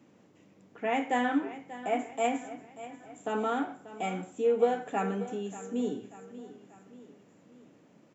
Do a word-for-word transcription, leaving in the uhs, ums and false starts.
Claire Tham, S S Sarma and Cecil Clementi Smith